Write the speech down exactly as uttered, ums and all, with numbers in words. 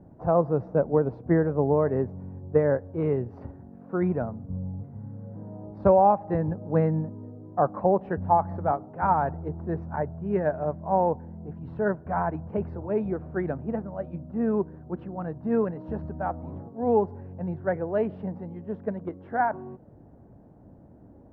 tells us that where the Spirit of the Lord is, there is freedom. So often when our culture talks about God, it's this idea of, oh, if you serve God, He takes away your freedom. He doesn't let you do what you want to do, and it's just about these rules and these regulations, and you're just going to get trapped.